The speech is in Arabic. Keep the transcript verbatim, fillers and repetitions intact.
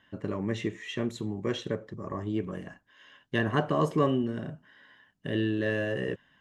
حتى لو ماشي في شمس مباشرة بتبقى رهيبة يعني. يعني حتى أصلا ال